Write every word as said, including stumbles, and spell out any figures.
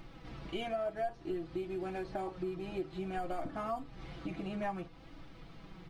Email address is b b windows help b b at gmail dot com. You can email me